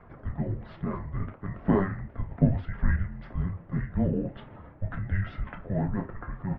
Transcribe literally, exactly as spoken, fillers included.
the gold standard and found that the policy freedoms that they got were conducive to quite rapid recovery.